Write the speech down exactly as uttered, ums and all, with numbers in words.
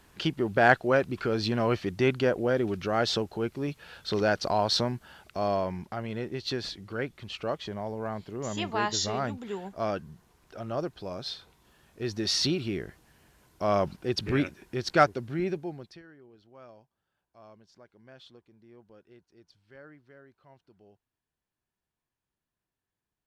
keep your back wet, because you know if it did get wet it would dry so quickly, so that's awesome. um I mean it, it's just great construction all around through. I Всі mean great ваші design. люблю. uh another plus is this seat here. uh it's Yeah. breathe it's got the breathable material as well. um it's like a mesh looking deal, but it's it's very very comfortable.